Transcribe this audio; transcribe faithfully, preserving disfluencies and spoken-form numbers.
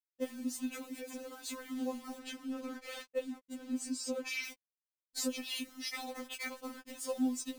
Is the joy of the last rain one out to another, and this is such, such a huge dollar to cover, it's almost